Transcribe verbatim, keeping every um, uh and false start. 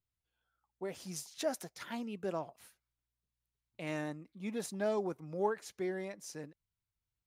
where he's just a tiny bit off. And you just know with more experience and